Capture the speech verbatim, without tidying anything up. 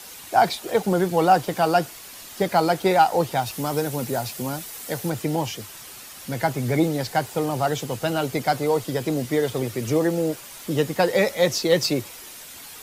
Εντάξει, έχουμε πει πολλά και καλά και, καλά και όχι άσχημα, δεν έχουμε πει άσχημα. Έχουμε θυμώσει. Με κάτι γκρίνιες, κάτι θέλω να βαρέσω το πέναλτι, κάτι όχι γιατί μου πήρε στο γλυφιτζούρι μου. Γιατί, ε, έτσι, έτσι.